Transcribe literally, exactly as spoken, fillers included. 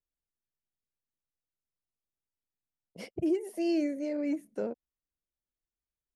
Y sí, sí he visto.